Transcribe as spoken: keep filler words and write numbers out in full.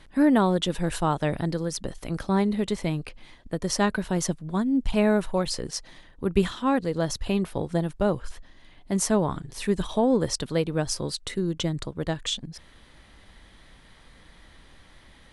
Her knowledge of her father and Elizabeth inclined her to think that the sacrifice of one pair of horses would be hardly less painful than of both, and so on through the whole list of Lady Russell's too gentle reductions.